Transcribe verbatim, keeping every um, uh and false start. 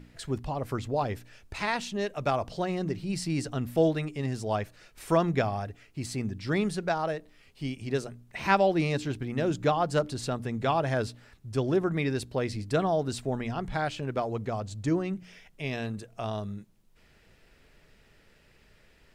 with Potiphar's wife, passionate about a plan that he sees unfolding in his life from God. He's seen the dreams about it. He, he doesn't have all the answers, but he knows God's up to something. God has delivered me to this place. He's done all of this for me. I'm passionate about what God's doing. And um,